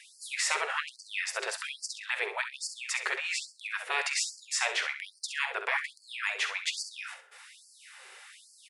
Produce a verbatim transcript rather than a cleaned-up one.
seven hundred years that has passed you living witness it could easily be the thirty-second century behind the back of the age reaches you.